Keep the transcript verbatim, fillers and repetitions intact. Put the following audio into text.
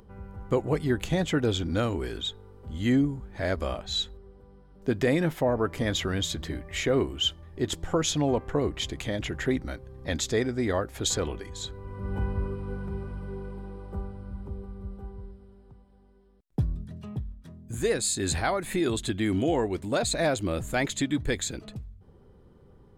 But what your cancer doesn't know is you have us. The Dana-Farber Cancer Institute shows its personal approach to cancer treatment and state-of-the-art facilities. This is how it feels to do more with less asthma thanks to Dupixent.